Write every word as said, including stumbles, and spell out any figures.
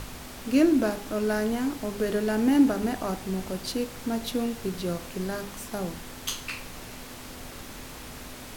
Gilbert Olanya obedo la memba me ot moko chik machung' pi jo kilak South.